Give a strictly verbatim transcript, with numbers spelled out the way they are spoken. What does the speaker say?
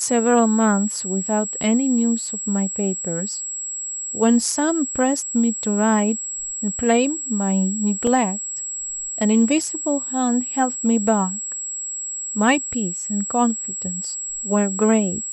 several months without any news of my papers, when some pressed me to write and blame my neglect, an invisible hand held me back. My peace and confidence were great.